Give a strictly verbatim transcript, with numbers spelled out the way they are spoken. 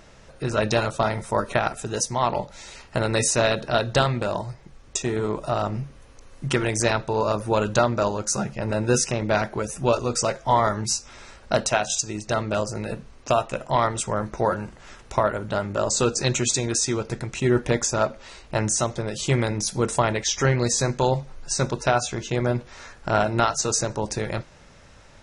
is identifying for a cat for this model. And then they said uh, dumbbell to um, give an example of what a dumbbell looks like. And then this came back with what looks like arms attached to these dumbbells, and it thought that arms were an important part of dumbbells. So it's interesting to see what the computer picks up, and something that humans would find extremely simple, a simple task for a human, uh, not so simple to implement.